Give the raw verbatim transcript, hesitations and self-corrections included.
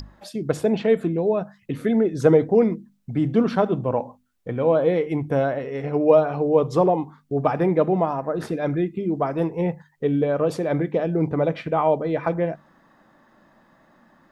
نفسي، بس انا شايف اللي هو الفيلم زي ما يكون بيديله شهاده براءه، اللي هو ايه انت إيه هو هو اتظلم، وبعدين جابوه مع الرئيس الامريكي، وبعدين ايه الرئيس الامريكي قال له انت مالكش دعوه باي حاجه.